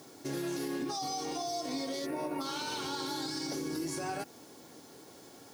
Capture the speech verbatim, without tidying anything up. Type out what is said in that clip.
Non moriremo mai.